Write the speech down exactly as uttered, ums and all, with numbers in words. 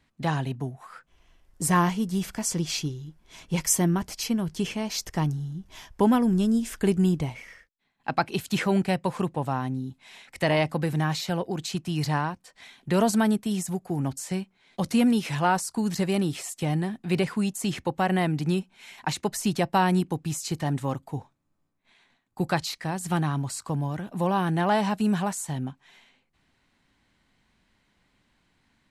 dá-li Bůh. Záhy dívka slyší, jak se matčino tiché štkaní pomalu mění v klidný dech. A pak i v tichounké pochrupování, které jakoby vnášelo určitý řád do rozmanitých zvuků noci, od jemných hlásků dřevěných stěn, vydechujících po parném dni, až po psí ťapání po písčitém dvorku. Kukačka, zvaná Moskomor, volá naléhavým hlasem.